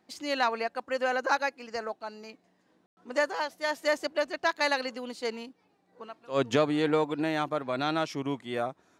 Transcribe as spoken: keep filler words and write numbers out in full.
शेणी लावल्या, कपडे धुवायला जागा केली त्या लोकांनी, म्हणजे आता आस्ते आस्ते आस्ते आपल्याला टाकायला लागले देऊन शेणी. तो जब ये लोग ने यहाँ पर बनाना शुरू किया